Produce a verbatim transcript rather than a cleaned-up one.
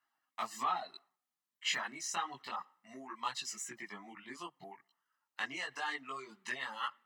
אבל כשאני שם אותה מול מנצ'סטר סיטי ומול ליברפול, אני עדיין לא יודע